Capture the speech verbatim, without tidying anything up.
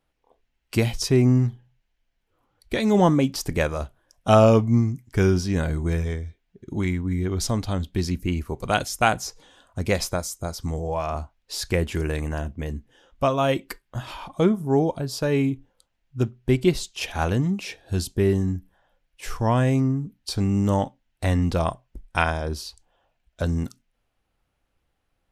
getting getting all my mates together. Um, because you know we're we we were sometimes busy people, but that's that's I guess that's that's more uh, scheduling and admin. But like overall, I'd say the biggest challenge has been trying to not end up as an